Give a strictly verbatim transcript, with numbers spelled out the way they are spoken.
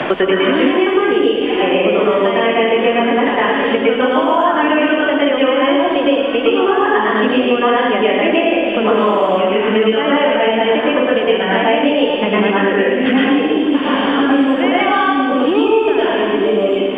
ことでじゅうねんまえにこの宝が出来上がりました。でその後いろいろと形を変えまして今は日々ボランティアだけでこのゆるめの会を開催してということでななかいめになります。